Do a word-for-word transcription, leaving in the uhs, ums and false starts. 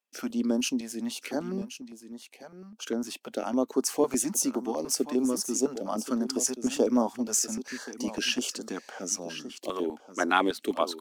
Für die Menschen, die Sie nicht kennen, Menschen, die Sie nicht kennen, stellen Sie sich bitte einmal kurz vor, wie sind Sie geworden zu dem, was wir sind? Am Anfang interessiert mich ja immer auch ein bisschen die Geschichte der Person. Also, mein Name ist Thomas